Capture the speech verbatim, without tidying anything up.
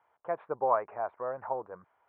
Catch the boy, Casper, and hold him.